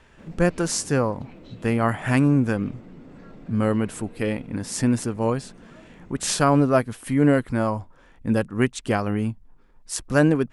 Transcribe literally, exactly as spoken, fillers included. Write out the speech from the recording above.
Better still, they are hanging them, murmured Fouquet in a sinister voice, which sounded like a funeral knell in that rich gallery, splendid with